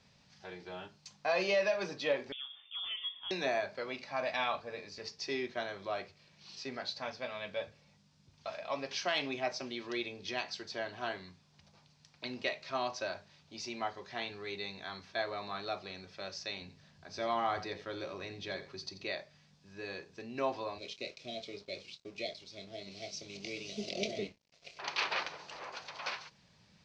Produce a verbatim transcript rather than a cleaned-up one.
Heading down? Oh uh, yeah, that was a joke. In there, but we cut it out because it was just too kind of like too much time spent on it. But uh, on the train, we had somebody reading Jack's Return Home. In Get Carter, you see Michael Caine reading um, Farewell My Lovely in the first scene, and so our idea for a little in-joke was to get the the novel on which Get Carter is based, which is called Jack's Return Home, and have somebody reading it on the train.